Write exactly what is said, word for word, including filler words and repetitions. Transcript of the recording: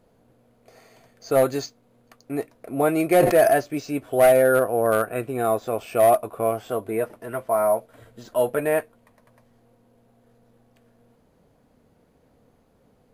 So just when you get the S B C player or anything else, it'll show it. Of course, it'll be in a file. Just open it.